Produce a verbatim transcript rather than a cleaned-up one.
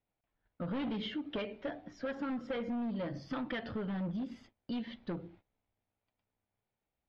Rue des Chouquettes, soixante-seize mille cent quatre-vingt-dix Yvetot